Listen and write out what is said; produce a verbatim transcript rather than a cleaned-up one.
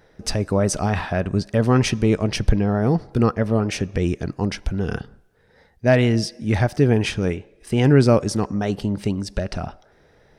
The takeaways I had was everyone should be entrepreneurial, but not everyone should be an entrepreneur. That is, you have to eventually, if the end result is not making things better,